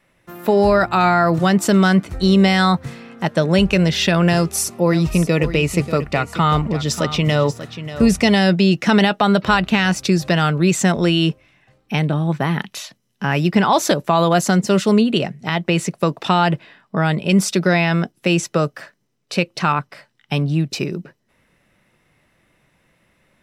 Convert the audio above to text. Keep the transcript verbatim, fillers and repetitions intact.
for our once a month email at the link in the show notes, or you can go to basic folk dot com. We'll just let you know who's going to be coming up on the podcast, who's been on recently, and all that. Uh, you can also follow us on social media at Basic Folk Pod. We're on Instagram, Facebook, TikTok, and YouTube.